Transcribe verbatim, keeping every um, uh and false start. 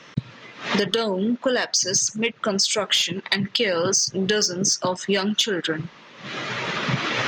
The dome collapses mid-construction and kills dozens of young children.